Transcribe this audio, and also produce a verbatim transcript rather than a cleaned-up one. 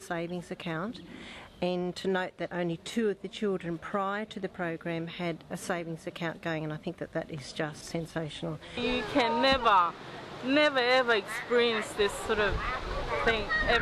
savings account, and to note that only two of the children prior to the program had a savings account going, and I think that that is just sensational. You can never, never ever experience this sort of thing ever.